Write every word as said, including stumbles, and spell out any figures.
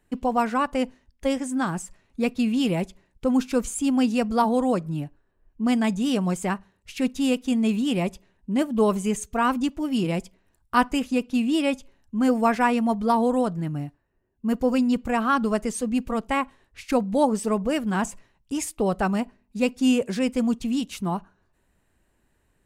і поважати тих з нас, які вірять, тому що всі ми є благородні. Ми надіємося, що ті, які не вірять, невдовзі справді повірять, а тих, які вірять, ми вважаємо благородними. Ми повинні пригадувати собі про те, що Бог зробив нас істотами, які житимуть вічно,